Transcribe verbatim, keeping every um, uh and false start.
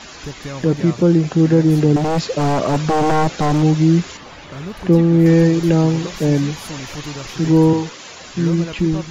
The people included in the list are Abdullah Tamugi, Tung Ye Nang, and Go Yu Chu.